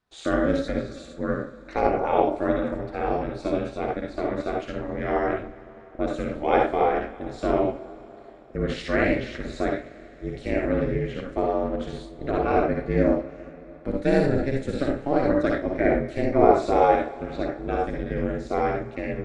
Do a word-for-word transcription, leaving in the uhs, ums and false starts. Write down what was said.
services. We're kind of out further from town in the southern section, the southern section where we are, and unless there's Wi-Fi, and so it was strange because it's like you can't really use your phone, which is, you know, not a big deal. But then it gets to a certain point where it's like, okay, we can't go outside. There's like nothing to do inside. We can't